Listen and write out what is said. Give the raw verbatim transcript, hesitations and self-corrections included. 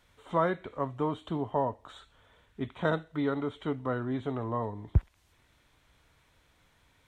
Flight of those two hawks, it can't be understood by reason alone.